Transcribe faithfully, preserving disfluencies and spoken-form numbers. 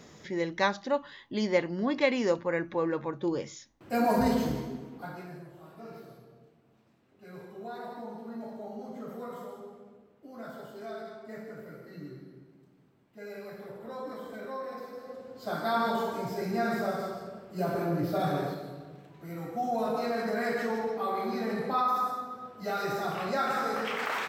Fidel Castro, líder muy querido por el pueblo portugués. Hemos dicho a quienes nos analizan que los cubanos construimos con mucho esfuerzo una sociedad que es perfectible, que de nuestros propios errores sacamos enseñanzas y aprendizajes, pero Cuba tiene el derecho a vivir en paz y a desarrollarse